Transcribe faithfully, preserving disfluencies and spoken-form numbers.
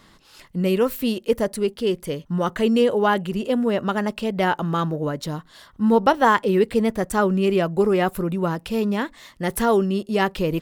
Nairobi ĩtatuĩkĩte mwaka-inĩ wa ngiri ĩmwe magana kenda ma mũgwanja. Mombasa ĩyũĩkaine ta taũni ĩrĩa ngũrũ ya bũrũri wa Kenya na taũni ya kerĩ